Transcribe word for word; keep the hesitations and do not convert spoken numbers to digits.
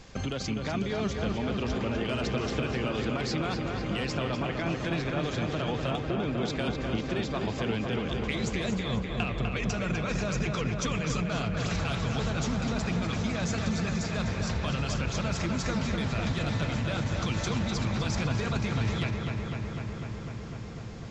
Temperaturas sin cambios, termómetros que van a llegar hasta los trece grados de máxima y a esta hora marcan tres grados en Zaragoza, uno en Huesca y tres bajo cero en Teruel. Este año aprovecha las rebajas de Colchones Andar. Acomoda las últimas tecnologías a tus necesidades. Para las personas que buscan firmeza y adaptabilidad, colchón visco más canapé abatible.